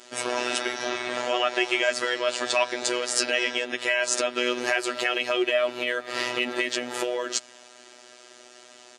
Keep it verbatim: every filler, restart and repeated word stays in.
Well, I thank you guys very much for talking to us today. Again, the cast of the Hazard County Hoedown here in Pigeon Forge.